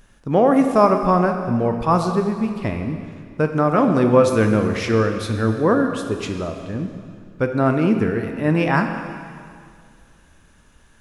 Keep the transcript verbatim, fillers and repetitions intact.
The more he thought upon it, the more positive he became that not only was there no assurance in her words that she loved him, but none either in any act.